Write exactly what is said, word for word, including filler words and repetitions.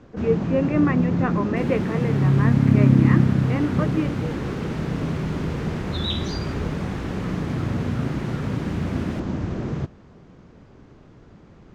Odiechienge ma nyocha omed e kalenda mar Kenya en odiechieng'